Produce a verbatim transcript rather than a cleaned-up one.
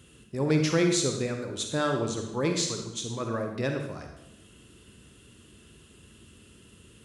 The only trace of them that was found was a bracelet which the mother identified.